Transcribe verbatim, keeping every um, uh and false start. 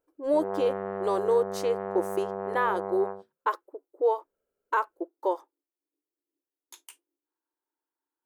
Nwoke nọ n'oche kọfị na-agụ akwụkwọ akụkọ.